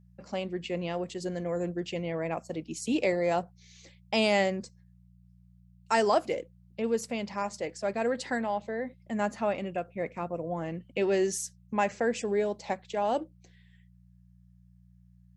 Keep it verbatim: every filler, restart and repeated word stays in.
McLean, Virginia, which is in the Northern Virginia, right outside of D C area. And I loved it. It was fantastic. So I got a return offer, and that's how I ended up here at Capital One. It was my first real tech job.